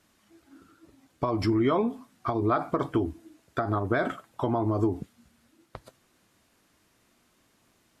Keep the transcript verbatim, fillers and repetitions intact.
Pel juliol, el blat per tu, tant el verd com el madur.